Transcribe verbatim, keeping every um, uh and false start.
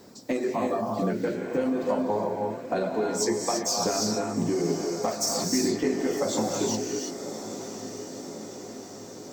un enfant qui ne permettra pas à la politique partisane de participer de quelque façon que ce soit.